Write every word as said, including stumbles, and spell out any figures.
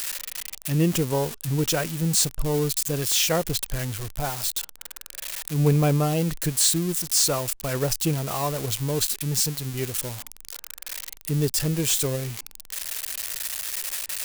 an interval in which I even supposed that its sharpest pangs were past, and when my mind could soothe itself by resting on all that was most innocent and beautiful. In the tender story,